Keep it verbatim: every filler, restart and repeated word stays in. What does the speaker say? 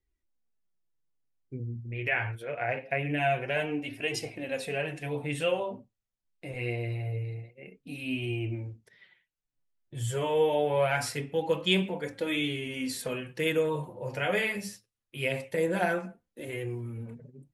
Mirá, yo- hay, hay una gran diferencia generacional entre vos y yo. eh, y yo hace poco tiempo que estoy soltero otra vez y a esta edad, em,